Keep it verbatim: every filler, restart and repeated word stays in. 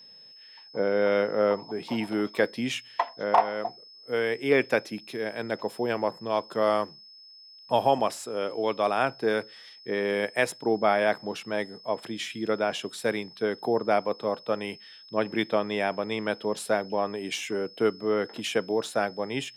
hívőket is, éltetik ennek a folyamatnak a Hamas oldalát. Ezt próbálják most meg a friss híradások szerint kordába tartani Nagy-Britanniában, Németországban és több kisebb országban is.